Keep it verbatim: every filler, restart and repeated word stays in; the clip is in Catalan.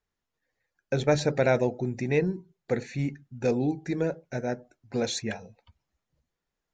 Es va separar del continent per fi de l'última edat glacial.